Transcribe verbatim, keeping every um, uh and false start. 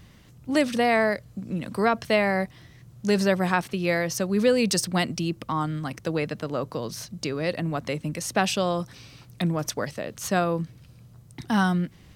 lived there, you know, grew up there, lives there for half the year. So we really just went deep on like the way that the locals do it and what they think is special and what's worth it. So um,